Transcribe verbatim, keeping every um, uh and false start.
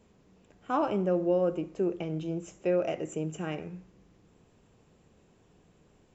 how in the world did two engines fail at the same time